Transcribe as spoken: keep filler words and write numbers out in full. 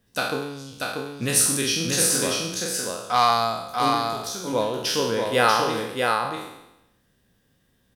neskutečný přesile. A, a potřeboval člověk, já bych, já bych